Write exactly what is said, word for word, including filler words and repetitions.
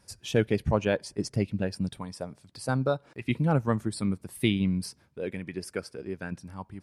showcase project. It's taking place on the twenty-seventh of December. If you can kind of run through some of the themes that are going to be discussed at the event and how people